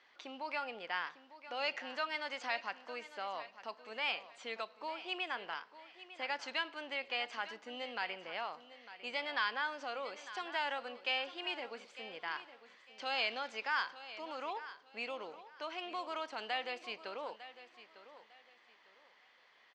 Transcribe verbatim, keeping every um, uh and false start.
김보경입니다. 너의 긍정에너지 잘 받고 있어. 덕분에 즐겁고 힘이 난다. 제가 주변 분들께 자주 듣는 말인데요. 이제는 아나운서로 시청자 여러분께 힘이 되고 싶습니다. 저의 에너지가 꿈으로, 위로로, 또 행복으로 전달될 수 있도록